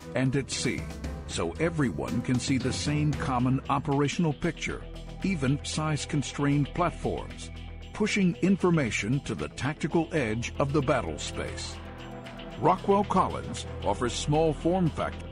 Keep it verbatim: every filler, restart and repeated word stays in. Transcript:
and at sea, so everyone can see the same common operational picture, even size-constrained platforms, pushing information to the tactical edge of the battle space. Rockwell Collins offers small form factor